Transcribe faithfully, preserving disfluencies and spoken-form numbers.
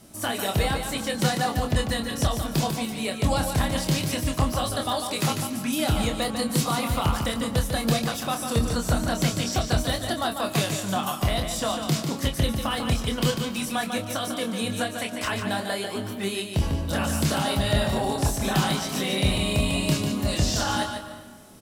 Zeiger wehrt sich in seiner Runde, denn im Saufen profiliert. Du hast keine Spezies, du kommst aus dem ausgekotzten Bier. Ihr bettet zweifach, denn du bist ein wacker Spaß. So interessant, dass ich dich schon das letzte Mal vergessen hab. Headshot, du kriegst den Feind nicht in Rücken. Diesmal gibt's aus dem Jenseits keinerlei Rückweg. Dass deine Hooks gleich klingen.